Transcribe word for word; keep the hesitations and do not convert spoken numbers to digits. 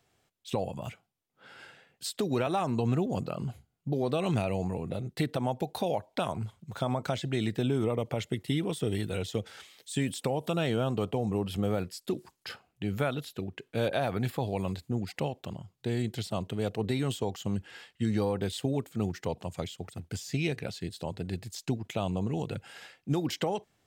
slavar. Stora landområden, båda de här områden. Tittar man på kartan kan man kanske bli lite lurad av perspektiv och så vidare. Så sydstaterna är ju ändå ett område som är väldigt stort. Det är väldigt stort, även i förhållande till nordstaterna. Det är intressant att veta. Och det är ju en sak som ju gör det svårt för nordstaterna faktiskt också att besegra sydstaten. Det är ett stort landområde. Nordstat